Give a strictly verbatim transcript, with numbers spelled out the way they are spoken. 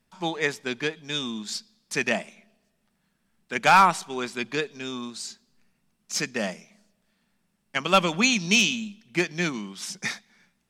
gospel is the good news today. The gospel is the good news today. And beloved, we need good news